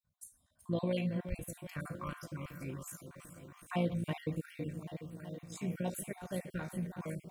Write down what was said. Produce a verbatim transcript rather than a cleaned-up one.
lowering her face down onto my face. I admired the beauty. She rubs her clear back and forth,